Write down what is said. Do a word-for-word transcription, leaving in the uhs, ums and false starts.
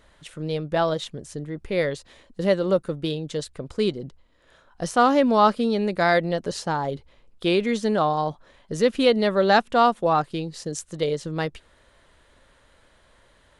from the embellishments and repairs that had the look of being just completed. I saw him walking in the garden at the side, gaiters and all, as if he had never left off walking since the days of my